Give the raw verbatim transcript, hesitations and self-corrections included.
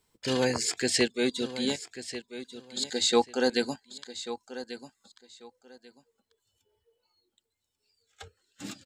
तो गाइस इसके सिर पे भी चोटी है, इसके सिर पे भी चोटी है। इसका शौक करा देखो, इसका शौक करा देखो, इसका शौक करा देखो।